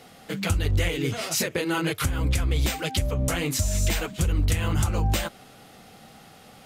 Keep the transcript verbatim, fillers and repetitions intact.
On the daily, sipping on the crown, got me up looking for brains. Gotta put them down, hollow round.